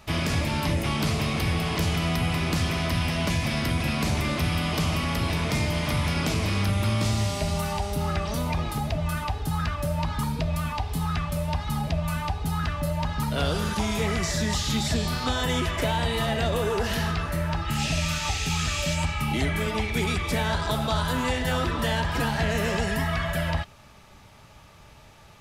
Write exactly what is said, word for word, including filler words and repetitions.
オーディエンス静まり返ろう。夢に見たお前の中へ